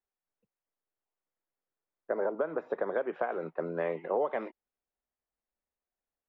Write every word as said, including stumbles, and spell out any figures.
كان غلبان بس كان غبي فعلا، كان هو كان